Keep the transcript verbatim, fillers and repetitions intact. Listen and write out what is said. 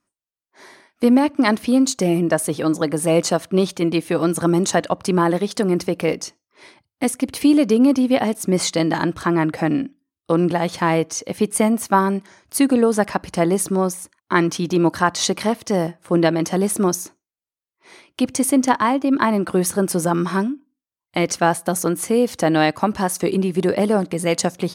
Wir merken an vielen Stellen, dass sich unsere Gesellschaft nicht in die für unsere Menschheit optimale Richtung entwickelt. Es gibt viele Dinge, die wir als Missstände anprangern können. Ungleichheit, Effizienzwahn, zügelloser Kapitalismus, antidemokratische Kräfte, Fundamentalismus. Gibt es hinter all dem einen größeren Zusammenhang? Etwas, das uns hilft, ein neuer Kompass für individuelle und gesellschaftliche